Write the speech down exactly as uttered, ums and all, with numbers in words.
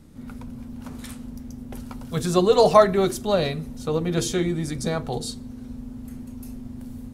which is a little hard to explain. So let me just show you these examples.